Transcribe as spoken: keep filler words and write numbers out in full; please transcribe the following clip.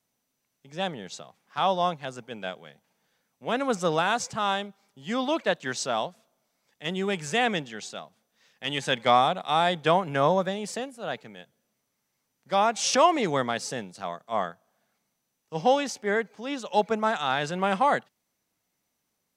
Examine yourself. How long has it been that way? When was the last time you looked at yourself and you examined yourself? And you said, God, I don't know of any sins that I commit. God, show me where my sins are. The Holy Spirit, please open my eyes and my heart.